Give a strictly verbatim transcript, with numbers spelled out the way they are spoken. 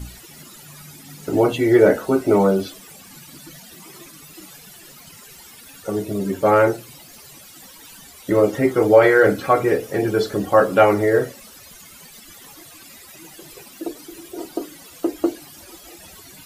And once you hear that click noise, everything will be fine. You want to take the wire and tuck it into this compartment down here.